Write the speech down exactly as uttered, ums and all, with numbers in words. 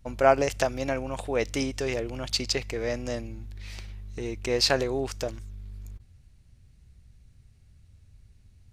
comprarles también algunos juguetitos y algunos chiches que venden, eh, que a ella le gustan.